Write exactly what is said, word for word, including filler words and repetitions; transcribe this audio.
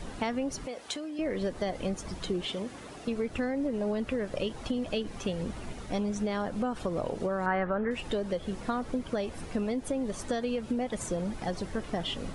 Having spent two years at that institution, he returned in the winter of eighteen eighteen and is now at Buffalo, where I have understood that he contemplates commencing the study of medicine as a profession.